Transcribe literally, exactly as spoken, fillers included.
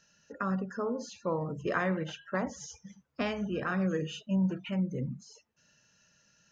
Articles for the Irish Press and the Irish Independent.